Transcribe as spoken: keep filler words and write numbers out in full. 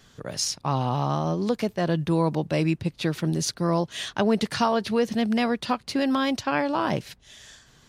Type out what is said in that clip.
Ah, look at that adorable baby picture from this girl I went to college with and have never talked to in my entire life.